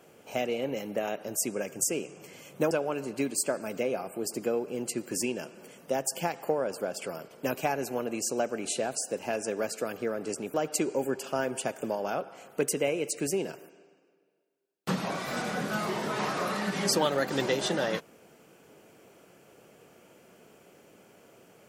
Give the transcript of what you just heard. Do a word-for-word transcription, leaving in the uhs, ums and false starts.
head in and, uh, and see what I can see. Now, what I wanted to do to start my day off was to go into Cuisina. That's Kat Cora's restaurant. Now, Kat is one of these celebrity chefs that has a restaurant here on Disney. I'd like to, over time, check them all out, but today it's Cuisina. So on a recommendation, I...